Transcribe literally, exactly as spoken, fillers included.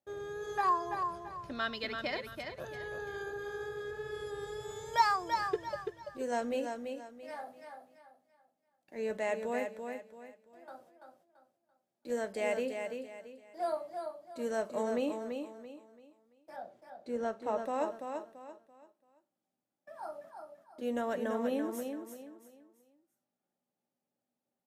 Can mommy get a kiss? You love me? Love me? Are you a bad boy? Do you love daddy? Do you love Omi? Do you love Papa? Do you know what no means?